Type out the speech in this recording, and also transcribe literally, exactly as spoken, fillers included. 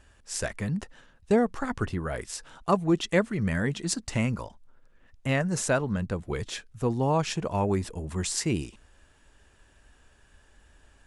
Second, there are property rights, of which every marriage is a tangle, and the settlement of which the law should always oversee.